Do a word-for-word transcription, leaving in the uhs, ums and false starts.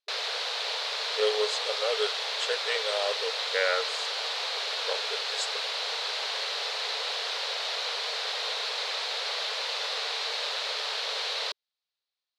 There was another jetting out of gas from the piston.